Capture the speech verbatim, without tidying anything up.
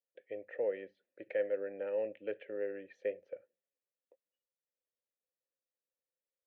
in Troyes became a renowned literary centre.